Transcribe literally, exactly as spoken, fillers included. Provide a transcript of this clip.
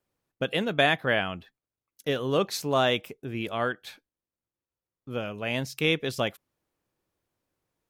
But in the background, it looks like the art, the landscape is like